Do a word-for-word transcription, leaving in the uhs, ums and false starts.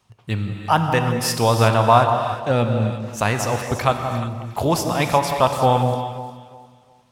im Anwendungsstore seiner Wahl, ähm, sei es auf bekannten großen Einkaufsplattformen